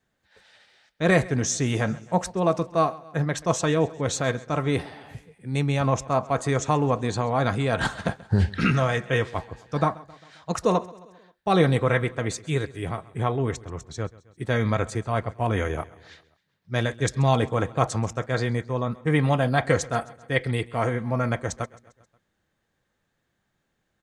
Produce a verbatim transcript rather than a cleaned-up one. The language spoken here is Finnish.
perehtynyt siihen. Onko tuolla tota, esimerkiksi tuossa joukkueessa, ei tarvitse nimiä nostaa, paitsi jos haluat, niin se on aina hieno. No ei, ei ole pakko. Tota, onko tuolla paljon niinku revittävissä irti ihan, ihan luistelusta? Sä itse ymmärrät siitä aika paljon. Ja meille tietysti maalikoille katsomusta käsin, niin tuolla on hyvin monennäköistä tekniikkaa, hyvin monennäköistä